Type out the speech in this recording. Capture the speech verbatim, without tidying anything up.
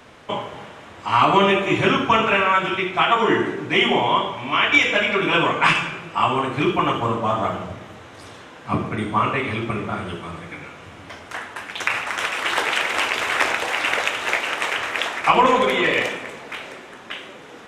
அவனுக்கு ஹெல்ப் பண்றேன்னு சொல்லி கடவுள் தெய்வம் மடியை தடிக்க கிளம்புறான். அவனுக்கு ஹெல்ப் பண்ண போற பாடுறாங்க. அப்படி பாண்டைக்கு ஹெல்ப் பண்ணிட்டு அங்கே உட்காந்துருக்கேன். அவ்வளவு பெரிய